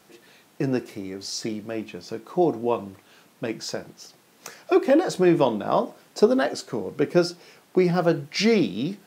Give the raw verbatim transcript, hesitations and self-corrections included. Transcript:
in the key of C major. So chord one makes sense. Okay, let's move on now to the next chord, because we have a G